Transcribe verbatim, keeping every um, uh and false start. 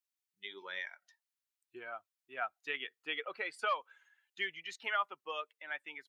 new land. Yeah, yeah, dig it, dig it. Okay, so, dude, you just came out with a book, and I think it's